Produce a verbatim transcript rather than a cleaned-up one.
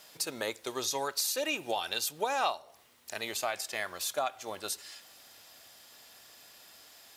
to make the Resort City one as well. N E O Your Side's Tamara Scott joins us.